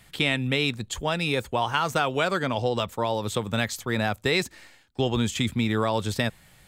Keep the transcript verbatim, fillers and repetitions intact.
Can May the twentieth. Well, how's that weather going to hold up for all of us over the next three and a half days? Global News Chief Meteorologist Anthony